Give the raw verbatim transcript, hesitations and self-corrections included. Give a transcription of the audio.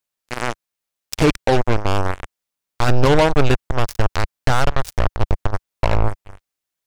take over my life. I'm no longer living for myself. I die to myself and become a follower of Him.